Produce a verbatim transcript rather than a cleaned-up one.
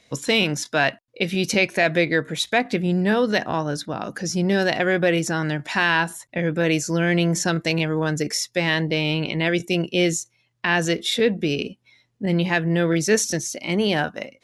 things. But if you take that bigger perspective, you know that all is well, because you know that everybody's on their path, everybody's learning something, everyone's expanding, and everything is as it should be. Then you have no resistance to any of it.